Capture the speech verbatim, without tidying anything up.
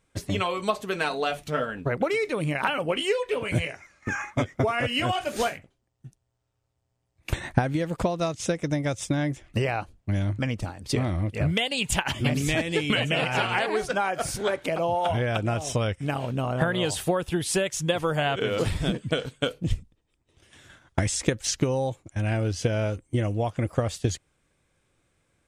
You know, it must have been that left turn. Right. What are you doing here? I don't know. What are you doing here? Why are you on the plane? Have you ever called out sick and then got snagged? Yeah. Yeah. Many times. Yeah. Oh, okay. yeah. Many times. Many, many, many times. I was not slick at all. Yeah, not no. slick. No, no. Hernias four through six never happened. Yeah. I skipped school and I was, uh, you know, walking across this